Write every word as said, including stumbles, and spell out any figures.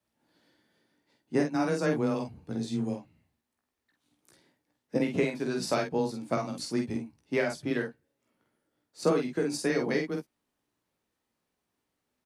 Yet not as I will, but as you will." Then he came to the disciples and found them sleeping. He asked Peter, "So you couldn't stay awake with